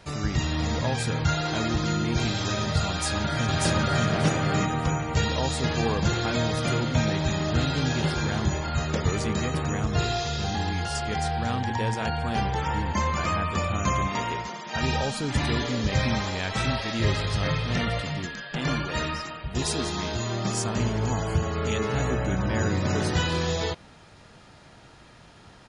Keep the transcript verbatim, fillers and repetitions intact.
three. And also, I will be making ramps on some fence, some fence. And also horrible, I will still be making Brendan gets grounded, Rosie gets grounded, and Luis gets grounded as I planned to do when I have the time to make it. I will also still be making reaction videos as I planned to do. Anyways, this is me, signing off, and have a good Merry Christmas.